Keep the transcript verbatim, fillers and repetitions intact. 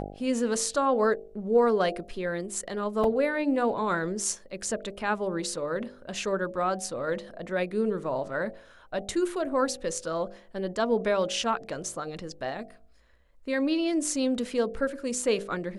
He is of a stalwart, warlike appearance, and although wearing no arms, except a cavalry sword, a shorter broadsword, a dragoon revolver, a two-foot horse pistol, and a double-barreled shotgun slung at his back, the Armenians seemed to feel perfectly safe under